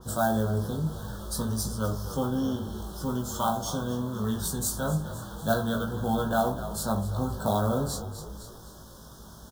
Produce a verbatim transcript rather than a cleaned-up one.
file everything. So this is a fully fully functioning reef system that will be able to hold out some good corals.